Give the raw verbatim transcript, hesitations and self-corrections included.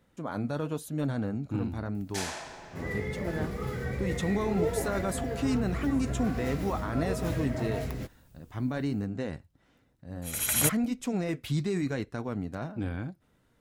좀 안 다뤄줬으면 하는 그런 음. 바람도 있죠. 또 이 정광훈 목사가 속해 있는 한기총 내부 안에서도 이제 반발이 있는데 한기총 내에 비대위가 있다고 합니다. 네.